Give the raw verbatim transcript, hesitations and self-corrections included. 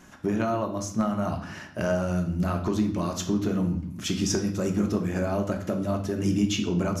Vyhrála Mastná na, na Kozím plácku, to jenom všichni se mě ptají, kdo to vyhrál, tak tam měla ten největší obrat.